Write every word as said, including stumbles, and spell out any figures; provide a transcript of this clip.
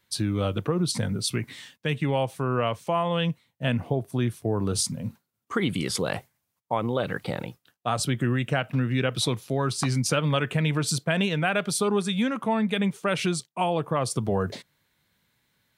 to uh, the produce stand this week. Thank you all for uh, following and hopefully for listening. Previously on Letterkenny. Last week, we recapped and reviewed episode four of season seven, Letterkenny versus Penny. And that episode was a unicorn getting freshes all across the board.